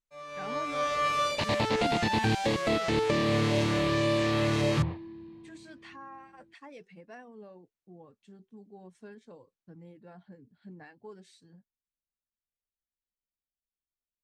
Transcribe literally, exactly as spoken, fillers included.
然后呢，就是他他也陪伴了我，就是度过分手的那一段很很难过的时